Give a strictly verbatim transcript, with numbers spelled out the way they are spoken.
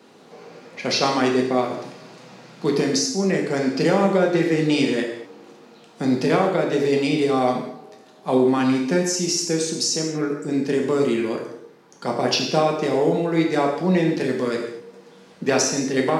Și așa mai departe. Putem spune că întreaga devenire, întreaga devenire a, a umanității stă sub semnul întrebărilor. Capacitatea omului de a pune întrebări, de a se întreba